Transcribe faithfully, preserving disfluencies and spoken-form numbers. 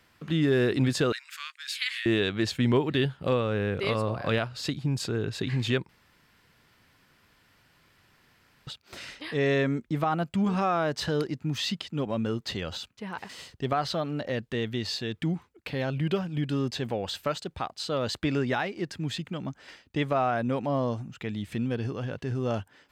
blive uh, inviteret indenfor, hvis, uh, hvis vi må det, og, uh, det og, og ja, se hendes, uh, se hendes hjem. Øhm, Ivana, du har taget et musiknummer med til os. Det har jeg. Det var sådan, at øh, hvis øh, du, kære lytter, lyttede til vores første part, så spillede jeg et musiknummer. Det var nummeret, nu skal jeg lige finde, hvad det hedder her, det hedder